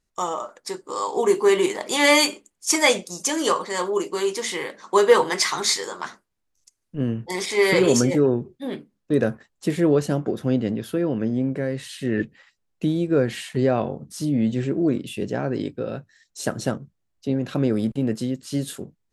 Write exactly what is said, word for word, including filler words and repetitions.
呃这个物理规律的，因为现在已经有现在物理规律就是违背我们常识的嘛。嗯，嗯，所以我们是一些就嗯对的。其实我想补充一点，就所以我们应该是第一个是要基于就是物理学家的一个想象，就因为他们有一定的基基础，